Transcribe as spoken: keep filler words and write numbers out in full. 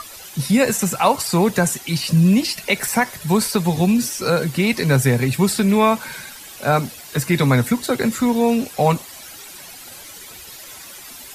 Hier ist es auch so, dass ich nicht exakt wusste, worum es äh, geht in der Serie. Ich wusste nur, ähm, es geht um eine Flugzeugentführung und